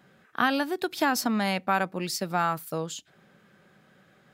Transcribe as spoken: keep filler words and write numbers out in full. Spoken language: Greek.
αλλά δεν το πιάσαμε πάρα πολύ σε βάθος.